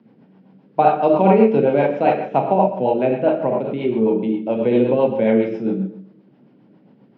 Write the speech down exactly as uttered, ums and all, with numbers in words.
But according to the website, support for landed property will be available very soon.